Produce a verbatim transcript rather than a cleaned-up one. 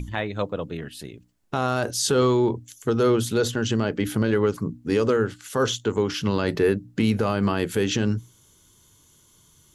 how you hope it'll be received? Uh, so for those listeners who might be familiar with the other first devotional I did, Be Thou My Vision,